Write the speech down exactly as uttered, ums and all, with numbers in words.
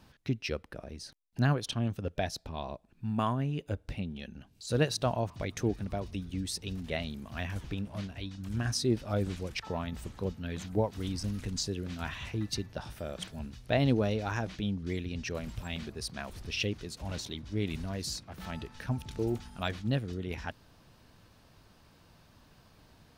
Good job, guys. Now it's time for the best part, my opinion. So let's start off by talking about the use in game. I have been on a massive Overwatch grind for God knows what reason, considering I hated the first one. But anyway, I have been really enjoying playing with this mouse. The shape is honestly really nice, I find it comfortable, and I've never really had